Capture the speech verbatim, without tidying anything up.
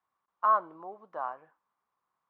anmodar